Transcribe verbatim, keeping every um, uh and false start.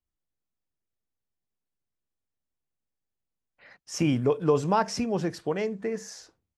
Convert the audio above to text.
Sí, lo- los máximos exponentes